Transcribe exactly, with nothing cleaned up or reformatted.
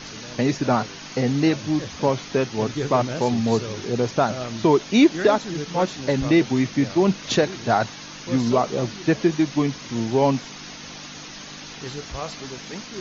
Can you see that? Enable trusted what platform model. You understand? Um, so if that is not enabled, if you don't check that, you are definitely going to run. Is it possible to think